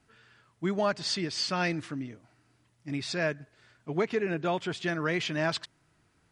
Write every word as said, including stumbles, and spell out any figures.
We want to see a sign from you. And he said, a wicked and adulterous generation asks